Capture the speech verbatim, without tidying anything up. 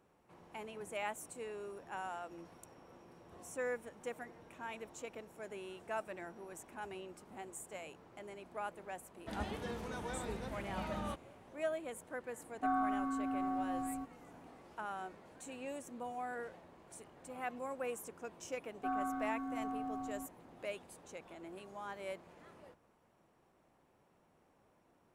And he was asked to um, serve a different kind of chicken for the governor who was coming to Penn State. And then he brought the recipe up to Cornell. But really his purpose for the Cornell chicken was uh, to use more, to, to have more ways to cook chicken, because back then people just baked chicken, and he wanted